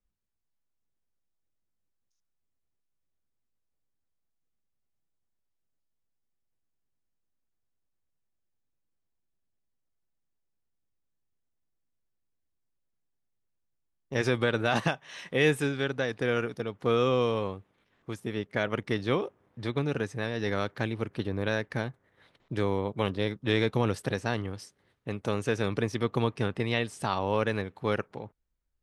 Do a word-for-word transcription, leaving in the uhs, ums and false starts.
Eso es verdad, eso es verdad, y te lo, te lo puedo justificar, porque yo, yo cuando recién había llegado a Cali, porque yo no era de acá, yo, bueno, llegué- yo llegué como a los tres años, entonces en un principio como que no tenía el sabor en el cuerpo.